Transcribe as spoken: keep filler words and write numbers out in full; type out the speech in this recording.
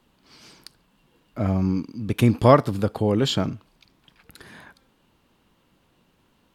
um, became part of the coalition.